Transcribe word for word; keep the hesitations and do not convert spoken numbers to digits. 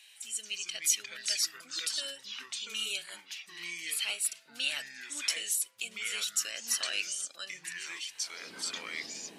diese Meditation das Gute mehren. Das heißt, mehr Gutes in sich zu erzeugen und